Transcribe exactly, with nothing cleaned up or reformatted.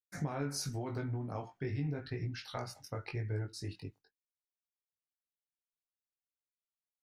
Erstmals wurden nun auch Behinderte im Straßenverkehr berücksichtigt.